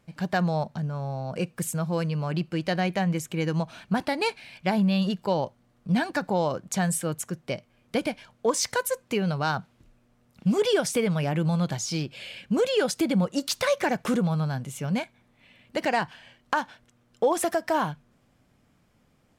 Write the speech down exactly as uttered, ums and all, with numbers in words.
方もあの X の方にもリップいただいたんですけれども、またね来年以降なんかこうチャンスを作って、だいたい推し活っていうのは無理をしてでもやるものだし、無理をしてでも行きたいから来るものなんですよね。だからあ大阪か